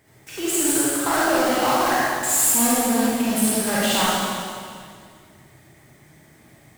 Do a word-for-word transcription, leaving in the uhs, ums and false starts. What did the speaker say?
Pieces of cargo they are, silent in the workshop.